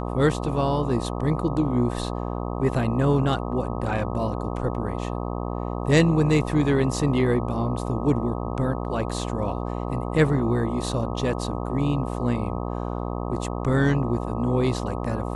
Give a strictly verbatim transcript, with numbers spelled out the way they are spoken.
First of all, they sprinkled the roofs with I know not what diabolical preparation. Then, when they threw their incendiary bombs, the woodwork burnt like straw, and everywhere you saw jets of green flame, which burned with a noise like that of